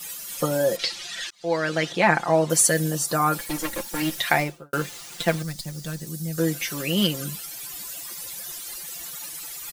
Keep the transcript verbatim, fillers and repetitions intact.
foot. Or, like, yeah, all of a sudden this dog is like a breed type or temperament type of dog that would never dream